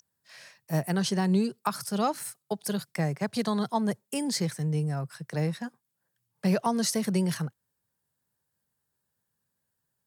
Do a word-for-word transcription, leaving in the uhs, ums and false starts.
Uh, en als je daar nu achteraf op terugkijkt, heb je dan een ander inzicht in dingen ook gekregen? Ben je anders tegen dingen gaan